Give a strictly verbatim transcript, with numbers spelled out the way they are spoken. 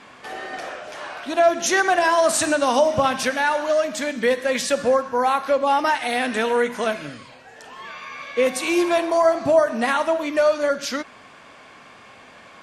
You know, Jim and Allison and the whole bunch are now willing to admit they support Barack Obama and Hillary Clinton. It's even more important now that we know their true